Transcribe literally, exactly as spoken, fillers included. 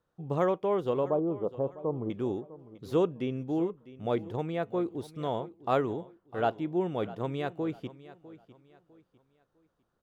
ভাৰতৰ জলবায়ু যথেষ্ট মৃদু, য'ত দিনবোৰ মধ্যমীয়াকৈ উষ্ণ আৰু ৰাতিবোৰ মধ্যমীয়াকৈ শীত।